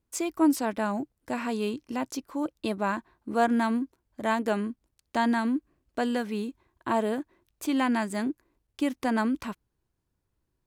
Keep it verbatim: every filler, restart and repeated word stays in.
से कन्सार्टआव गाहायै लाथिख' एबा वर्नम, रागम, तनम, पल्लवी आरो थिलानाजों कीर्तनम थाफायो।